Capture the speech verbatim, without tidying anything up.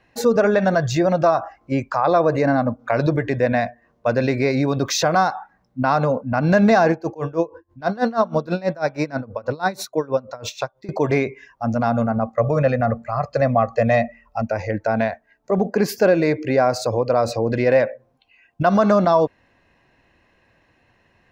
ಸೋದರಲ್ಲೇ ನನ್ನ ಜೀವನದ ಈ ಕಾಲಾವಧಿಯನ್ನು ನಾನು ಕಳೆದು ಬಿಟ್ಟಿದ್ದೇನೆ. ಬದಲಿಗೆ ಈ ಒಂದು ಕ್ಷಣ ನಾನು ನನ್ನನ್ನೇ ಅರಿತುಕೊಂಡು ನನ್ನನ್ನು ಮೊದಲನೇದಾಗಿ ನಾನು ಬದಲಾಯಿಸಿಕೊಳ್ಳುವಂತಹ ಶಕ್ತಿ ಕೊಡಿ ಅಂತ ನಾನು ನನ್ನ ಪ್ರಭುವಿನಲ್ಲಿ ನಾನು ಪ್ರಾರ್ಥನೆ ಮಾಡ್ತೇನೆ ಅಂತ ಹೇಳ್ತಾನೆ. ಪ್ರಭು ಕ್ರಿಸ್ತರಲ್ಲಿ ಪ್ರಿಯ ಸಹೋದರ ಸಹೋದರಿಯರೇ, ನಮ್ಮನ್ನು ನಾವು